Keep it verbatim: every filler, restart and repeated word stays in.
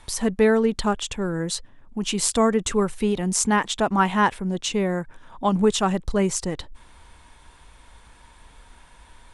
lips had barely touched hers when she started to her feet and snatched up my hat from the chair on which I had placed it.